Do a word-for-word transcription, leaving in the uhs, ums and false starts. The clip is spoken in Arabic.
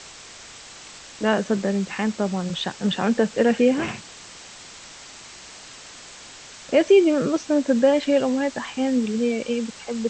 لا صدق الامتحان طبعا، مش ع- مش عملت اسئله فيها. يا سيدي بص، ما تصدقش، هي الامهات احيانا اللي هي ايه بتحب